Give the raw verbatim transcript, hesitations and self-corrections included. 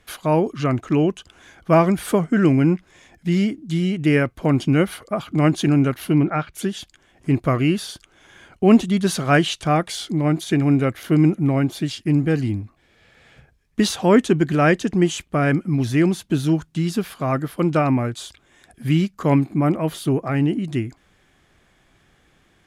Frau Jeanne-Claude waren Verhüllungen wie die der Pont-Neuf neunzehnhundertfünfundachtzig in Paris und die des Reichstags neunzehnhundertfünfundneunzig in Berlin. Bis heute begleitet mich beim Museumsbesuch diese Frage von damals: Wie kommt man auf so eine Idee?